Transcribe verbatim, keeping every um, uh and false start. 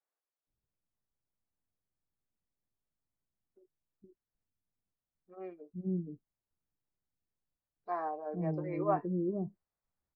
Ừ. Ừ. À rồi, Ừ, giờ tôi hiểu rồi. giờ tôi hiểu rồi.